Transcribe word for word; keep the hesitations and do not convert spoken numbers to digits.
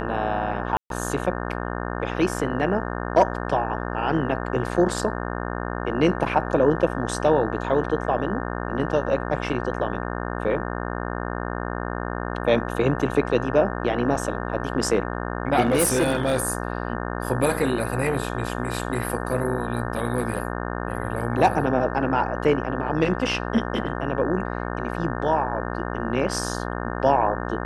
انا هكثفك بحيث ان انا اقطع عنك الفرصه ان انت حتى لو انت في مستوى وبتحاول تطلع منه ان انت اكشلي تطلع منه. فاهم فاهم فهمت الفكره دي بقى؟ يعني مثلا هديك مثال. لا بس اللي... بس خد بالك الاغنياء مش مش مش بيفكروا للدرجه دي يعني. يعني لو لا انا ما انا مع تاني انا ما عممتش انا بقول ان في بعض الناس بعض